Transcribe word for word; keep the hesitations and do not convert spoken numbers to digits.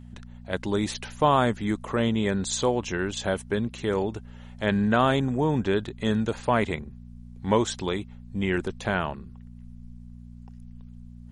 At least five Ukrainian soldiers have been killed and nine wounded in the fighting, mostly near the town.